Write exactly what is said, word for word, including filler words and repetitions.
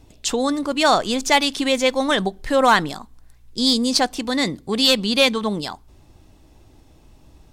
좋은 급여, 일자리 기회 제공을 목표로 하며 이 이니셔티브는 우리의 미래 노동력,